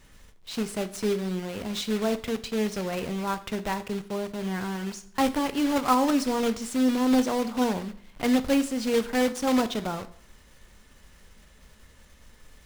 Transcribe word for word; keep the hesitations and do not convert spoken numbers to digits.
she said soothingly, as she wiped her tears away and rocked her back and forth in her arms. "I thought you have always wanted to see Mamma's old home, and the places you have heard so much about."